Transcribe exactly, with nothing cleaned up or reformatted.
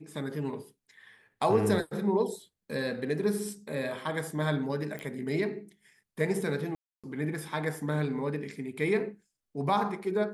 سنتين ونص. اول امم سنتين ونص آه، بندرس آه، حاجه اسمها المواد الاكاديميه. تاني سنتين ونص بندرس حاجه اسمها المواد الاكلينيكيه. وبعد كده